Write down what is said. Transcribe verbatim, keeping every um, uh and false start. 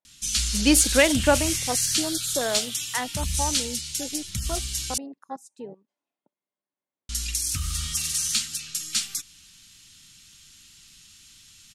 This red robin costume serves as a homage to his first robin costume.